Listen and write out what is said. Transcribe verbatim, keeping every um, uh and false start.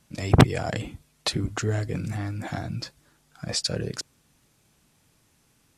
A P I to Dragon hand hand. I started